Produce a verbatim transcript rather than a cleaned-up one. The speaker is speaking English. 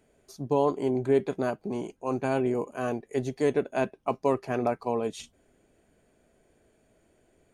He was born in Greater Napanee, Ontario and educated at Upper Canada College.